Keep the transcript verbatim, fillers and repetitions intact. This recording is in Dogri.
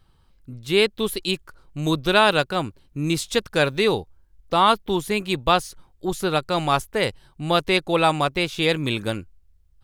जे तुस इक मुद्रा रकम निश्चत करदे ओ, तां तुसें गी बस्स उस रकम आस्तै मते कोला मते शेयर मिलङन।